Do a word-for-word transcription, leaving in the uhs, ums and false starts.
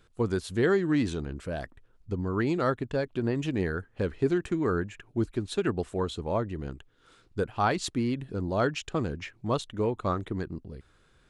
For this very reason, in fact, the marine architect and engineer have hitherto urged, with considerable force of argument, that high speed and large tonnage must go concomitantly.